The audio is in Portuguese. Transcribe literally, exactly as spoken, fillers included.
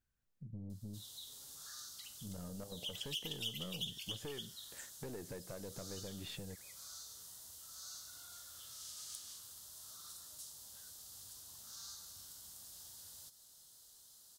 Uhum. Não, não, com certeza. Não, você. Beleza, a Itália talvez é um destino.